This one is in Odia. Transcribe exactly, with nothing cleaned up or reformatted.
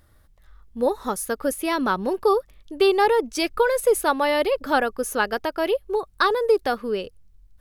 ମୋ ହସଖୁସିଆ ମାମୁଁଙ୍କୁ ଦିନର ଯେକୌଣସି ସମୟରେ ଘରକୁ ସ୍ୱାଗତ କରି ମୁଁ ଆନନ୍ଦିତ ହୁଏ।